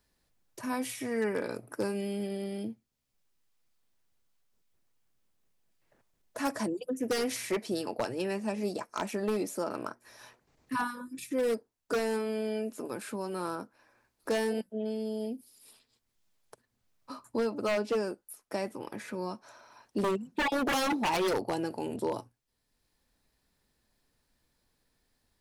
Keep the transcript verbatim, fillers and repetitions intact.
它是跟它肯定是跟食品有关的，因为它是芽是绿色的嘛。它是跟怎么说呢？跟我也不知道这个该怎么说，临终关怀有关的工作。